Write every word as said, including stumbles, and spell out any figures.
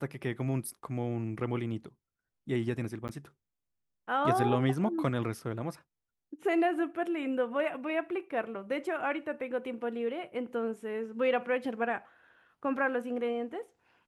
hasta que quede como un, como un remolinito. Y ahí ya tienes el pancito. Y hacer lo Oh, mismo con el resto de la masa. suena súper lindo. Voy a, voy a aplicarlo. De hecho, ahorita tengo tiempo libre, entonces voy a ir a aprovechar para comprar los ingredientes